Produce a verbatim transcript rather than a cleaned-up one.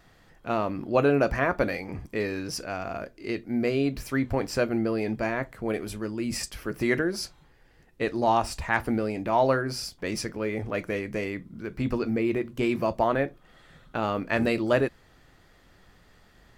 Um, what ended up happening is uh, it made three point seven million dollars back when it was released for theaters. It lost half a million dollars, basically. Like they, they, the people that made it gave up on it, um, and they let it